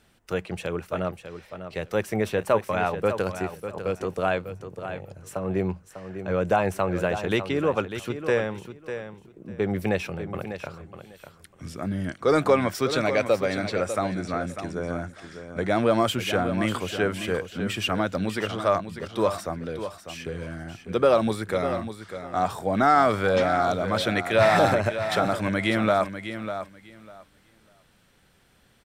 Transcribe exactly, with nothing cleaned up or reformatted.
טרקים שהיו לפניו, כי הטרק סינגל שיצא הוא כבר היה הרבה יותר רציף, הרבה יותר דרייב, הסאונדים היו עדיין סאונד דיזיין שלי כאילו, אבל פשוט במבנה שונה, בוא נגיד ככה. אז אני קודם כל מבסוט שנגעת בעניין של הסאונד דיזיין, כי זה לגמרי משהו שאני חושב שמי ששמע את המוזיקה שלך בטוח שם לב, שנדבר על המוזיקה האחרונה ועל מה שנקרא כשאנחנו מגיעים ל...